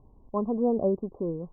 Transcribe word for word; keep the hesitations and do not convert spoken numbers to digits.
one hundred eighty-two.